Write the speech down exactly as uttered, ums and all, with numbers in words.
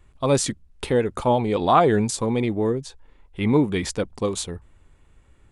Unless you care to call me a liar in so many words." He moved a step closer.